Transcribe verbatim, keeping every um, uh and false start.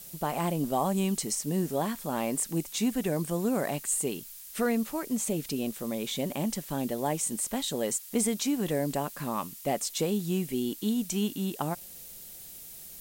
by adding volume to smooth laugh lines with Juvederm Volure X C. For important safety information and to find a licensed specialist, visit Juvederm dot com. That's J U V E D E R